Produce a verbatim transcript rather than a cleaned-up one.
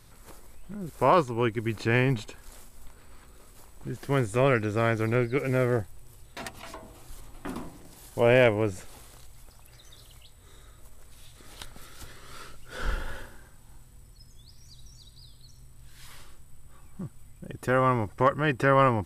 It's possible it could be changed. These twin cylinder designs are no good, never. What I have was huh. May tear one of them apart. May tear one of them